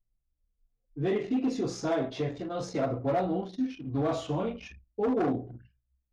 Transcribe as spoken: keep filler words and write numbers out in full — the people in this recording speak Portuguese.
Verifique se o site é financiado por anúncios, doações ou outros.